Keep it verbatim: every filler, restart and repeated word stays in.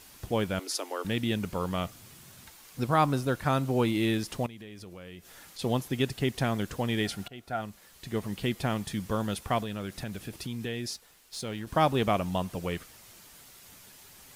deploy them somewhere, maybe into Burma. The problem is their convoy is twenty days away. So once they get to Cape Town, they're twenty days from Cape Town. To go from Cape Town to Burma is probably another ten to fifteen days. So you're probably about a month away.